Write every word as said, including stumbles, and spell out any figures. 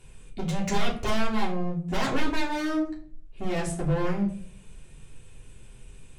Did you drop down on that one, my lad? He asked the boy.